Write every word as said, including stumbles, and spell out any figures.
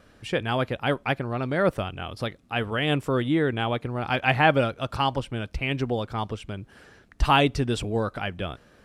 shit, now I can I, I can run a marathon now. It's like I ran for a year, now I can run. I, I have an accomplishment, a tangible accomplishment tied to this work I've done.